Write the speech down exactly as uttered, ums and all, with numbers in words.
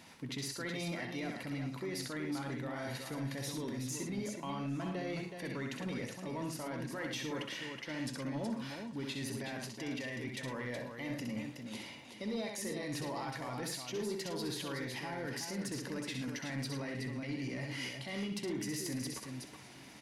which is screening at the upcoming Queer Screen Mardi Gras Film Festival in Sydney on Monday, February twentieth, alongside the great short Transglamour, which is about D J Victoria Anthony. In the Accidental Archivist, Julie tells her story of how her extensive collection of trans-related media came into existence